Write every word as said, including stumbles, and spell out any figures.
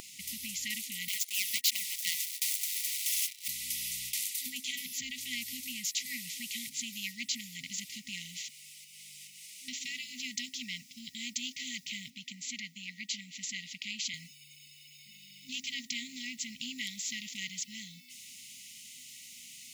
It could be certified as the original witness. We can't certify a copy as true if we can't see the original it is a copy of. A photo of your document or I D card can't be considered the original for certification. You can have downloads and emails certified as well.